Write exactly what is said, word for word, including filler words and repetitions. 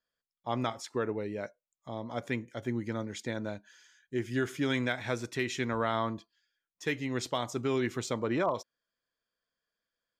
I'm not squared away yet. Um, I think I think we can understand that if you're feeling that hesitation around taking responsibility for somebody else,